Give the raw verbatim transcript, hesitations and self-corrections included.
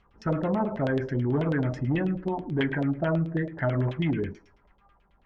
Santa Marta es el lugar de nacimiento del cantante Carlos Vives.